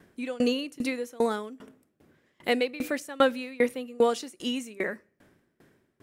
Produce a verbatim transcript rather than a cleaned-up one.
You don't need to do this alone. And maybe for some of you, you're thinking, well, it's just easier.